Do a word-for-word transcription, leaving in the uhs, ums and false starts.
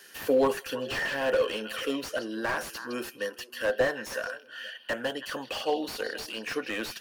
Fourth concerto includes a last movement cadenza, and many composers introduced